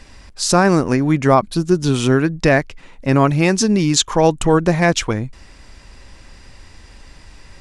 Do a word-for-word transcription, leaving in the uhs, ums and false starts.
Silently, we dropped to the deserted deck and on hands and knees crawled toward the hatchway.